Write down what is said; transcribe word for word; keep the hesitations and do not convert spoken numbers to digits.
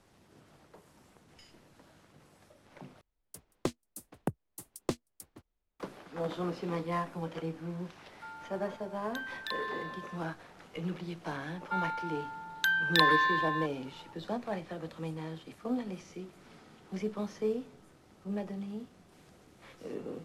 Bonjour, monsieur Maillard, comment allez-vous? Ça va, ça va? euh, Dites-moi, n'oubliez pas, hein, pour ma clé. Vous ne la laissez jamais. J'ai besoin pour aller faire votre ménage. Il faut me la laisser. Vous y pensez? Vous me la donnez? euh,